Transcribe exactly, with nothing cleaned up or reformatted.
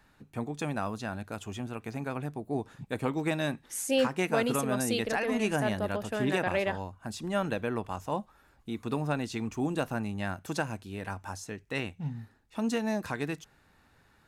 변곡점이 나오지 않을까 조심스럽게 생각을 해보고, 그러니까 결국에는 Sí, 가계가 buenísimo. 그러면은 Sí, 이게 creo que 짧은 es 기간이 exacto. 아니라 더 Apoyo en 길게 la carrera. 봐서 한 십 년 레벨로 봐서 이 부동산이 지금 좋은 자산이냐 투자하기에라 봤을 때 음. 현재는 가계대출